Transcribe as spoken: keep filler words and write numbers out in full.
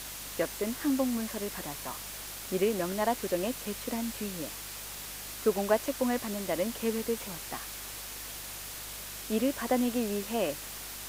겹든 항복문서를 받아서 이를 명나라 조정에 제출한 뒤에 조공과 책봉을 받는다는 계획을 세웠다. 이를 받아내기 위해